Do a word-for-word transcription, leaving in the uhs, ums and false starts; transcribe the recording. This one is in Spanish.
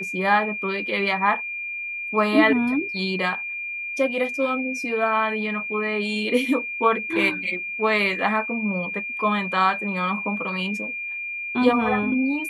universidad, que tuve que viajar, fue al de Ujú. Shakira. Shakira estuvo en mi ciudad y yo no pude ir porque, pues, ajá, como te comentaba, tenía unos compromisos. Y ahora Ujú.